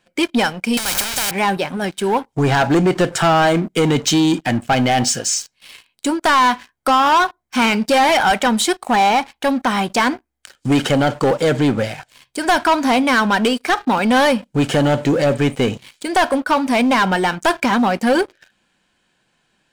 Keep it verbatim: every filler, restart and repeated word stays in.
tiếp nhận khi mà chúng ta rao giảng lời Chúa. We have limited time, energy and finances. Chúng ta có hạn chế ở trong sức khỏe, trong tài chánh. We cannot go everywhere. Chúng ta không thể nào mà đi khắp mọi nơi. We cannot do everything. Chúng ta cũng không thể nào mà làm tất cả mọi thứ.